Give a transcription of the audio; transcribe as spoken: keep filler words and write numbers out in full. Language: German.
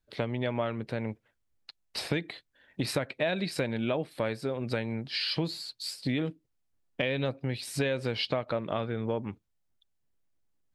Lamine Yamal mit einem Trick. Ich sag ehrlich, seine Laufweise und sein Schussstil erinnert mich sehr, sehr stark an Arjen Robben.